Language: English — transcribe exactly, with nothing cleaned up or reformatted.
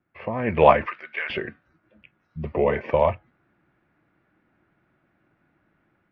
Fine life in the desert, the boy thought.